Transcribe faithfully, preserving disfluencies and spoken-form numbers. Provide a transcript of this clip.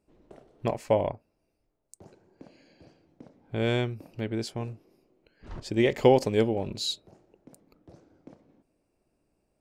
Not far. Um, maybe this one. So they get caught on the other ones.